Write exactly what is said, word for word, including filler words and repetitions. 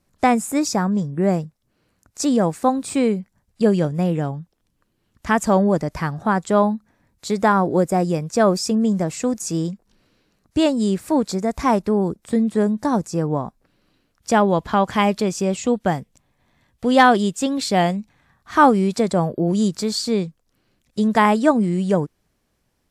但思想敏锐，既有风趣又有内容。他从我的谈话中知道我在研究新命的书籍，便以负直的态度谆谆告诫我，叫我抛开这些书本，不要以精神耗于这种无益之事，应该用于有